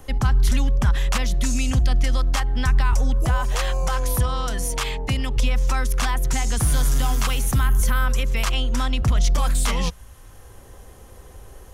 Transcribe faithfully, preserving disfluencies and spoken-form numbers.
e pak t'lutna, veç dy minuta ti do tet na ka uta. Boxers, ti nuk je first class Pegasus. Don't waste my time if it ain't money, put shkoqesh.